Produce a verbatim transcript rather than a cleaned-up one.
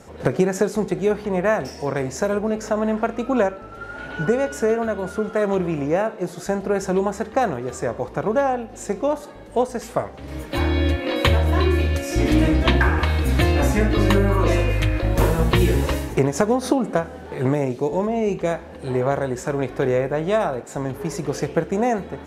requiere hacerse un chequeo general o revisar algún examen en particular, debe acceder a una consulta de morbilidad en su centro de salud más cercano, ya sea Posta Rural, SECOS o CESFAM. En esa consulta, el médico o médica le va a realizar una historia detallada, examen físico si es pertinente,